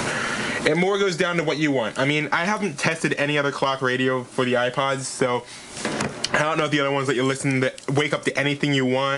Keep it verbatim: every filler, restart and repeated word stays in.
It more goes down to what you want. I mean, I haven't tested any other clock radio for the iPods, so I don't know if the other ones let you listen to Wake Up to anything you want.